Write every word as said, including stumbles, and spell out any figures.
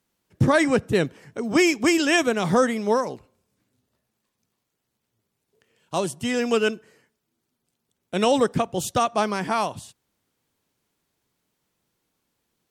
Pray with them. We, we live in a hurting world. I was dealing with an, an older couple stopped by my house.